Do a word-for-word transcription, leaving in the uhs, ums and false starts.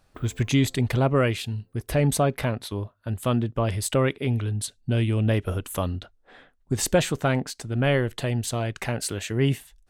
It was produced in collaboration with Tameside Council and funded by Historic England's Know Your Neighbourhood Fund, with special thanks to the Mayor of Tameside, Councillor Sharif,